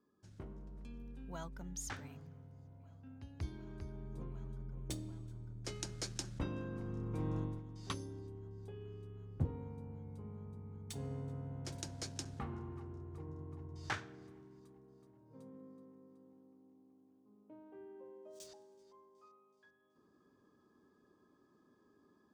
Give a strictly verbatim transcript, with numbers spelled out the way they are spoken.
Welcome, spring.